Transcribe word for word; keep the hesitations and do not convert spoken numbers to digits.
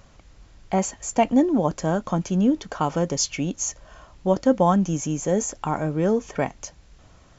as stagnant water continues to cover the streets waterborne diseases are a real threat